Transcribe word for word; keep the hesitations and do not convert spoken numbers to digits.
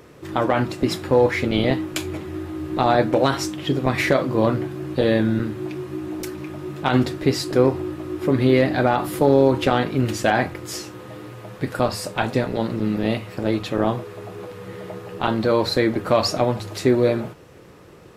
I ran to this portion here. I blasted with my shotgun um, and pistol from here about four giant insects, because I don't want them there for later on, and also because I wanted to um,